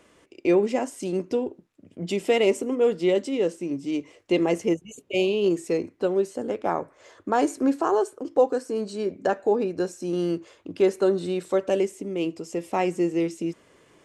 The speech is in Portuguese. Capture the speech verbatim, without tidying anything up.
Eu já sinto diferença no meu dia a dia, assim, de ter mais resistência, então isso é legal. Mas me fala um pouco, assim, de da corrida, assim, em questão de fortalecimento, você faz exercício